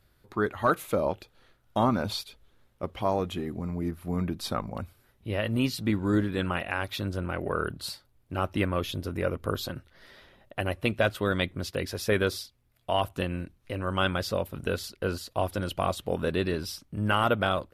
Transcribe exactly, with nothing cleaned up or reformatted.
heartfelt, honest apology when we've wounded someone. Yeah, it needs to be rooted in my actions and my words, not the emotions of the other person. And I think that's where I make mistakes. I say this often and remind myself of this as often as possible, that it is not about